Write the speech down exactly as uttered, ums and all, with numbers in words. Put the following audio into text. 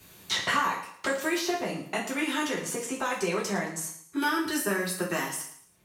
Pack for free shipping and three hundred sixty-five day returns. Mom deserves the best.